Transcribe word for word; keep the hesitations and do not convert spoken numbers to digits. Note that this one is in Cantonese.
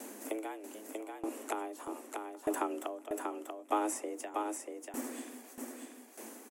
點解唔見？點解唔大潭大潭道大潭道巴士站巴士站？